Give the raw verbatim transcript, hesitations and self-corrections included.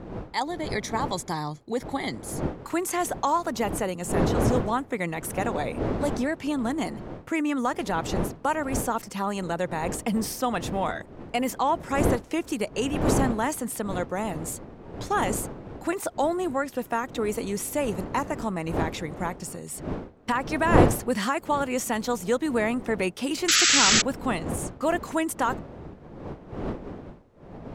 Elevate your travel style with Quince. Quince has all the jet-setting essentials you'll want for your next getaway, like European linen, premium luggage options, buttery soft Italian leather bags, and so much more. And is all priced at fifty to eighty percent less than similar brands. Plus, Quince only works with factories that use safe and ethical manufacturing practices. Pack your bags with high-quality essentials you'll be wearing for vacations to come with Quince. Go to quince dot com.